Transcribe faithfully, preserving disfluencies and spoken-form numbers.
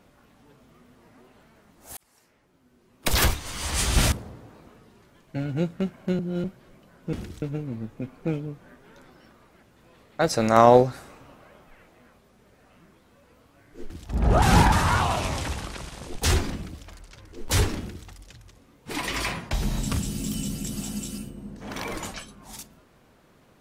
That's an owl.